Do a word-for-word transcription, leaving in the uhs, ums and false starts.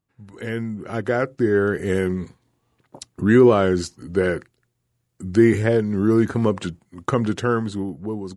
And I got there and realized that they hadn't really come up to come to terms with what was